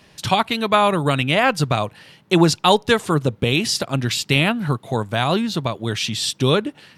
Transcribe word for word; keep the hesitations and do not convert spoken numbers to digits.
talking about or running ads about. It was out there for the base to understand her core values about where she stood